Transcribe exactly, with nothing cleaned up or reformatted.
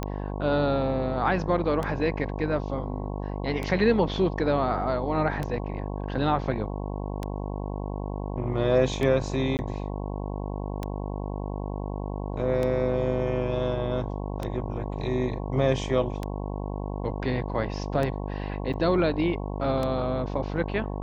آه عايز برضه اروح اذاكر كده، ف يعني خليني مبسوط كده وأ- وانا رايح اذاكر، يعني خليني اعرف اجاوب. ماشي يا سيدي. آه... اجيب لك ايه؟ ماشي يلا. اوكي كويس. طيب الدولة دي آه في افريقيا؟